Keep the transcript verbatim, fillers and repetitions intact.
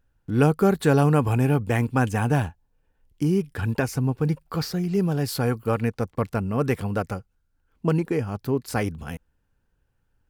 Locker चलाउन भनेर ब्याङ्कमा जाँदा एक घन्टासम्म पनि कसैले मलाई सहयोग गर्ने तत्परता नदेखाउँदा त म निकै हतोत्साहित भएँ।